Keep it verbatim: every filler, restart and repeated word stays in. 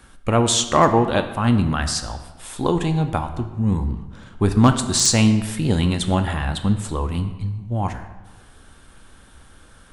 but I was startled at finding myself floating about the room with much the same feeling as one has when floating in water.